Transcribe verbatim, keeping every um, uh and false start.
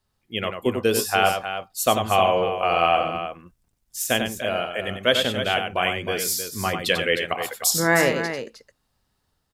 you know, could this have somehow um, sent uh, an impression that buying this might generate profits? Right. Right.